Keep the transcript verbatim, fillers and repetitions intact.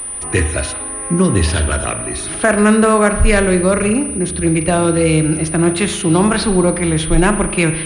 Tezas no desagradables. Fernando García Loigorri, nuestro invitado de esta noche, su nombre seguro que le suena porque